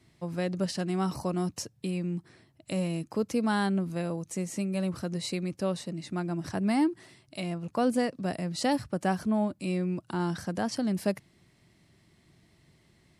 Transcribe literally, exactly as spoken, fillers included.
עובד בשנים האחרונות עם אה, קוטימן, והוא הוציא סינגלים חדשים איתו, שנשמע גם אחד מהם. אה, אבל כל זה בהמשך פתחנו עם החדש של אינפקט.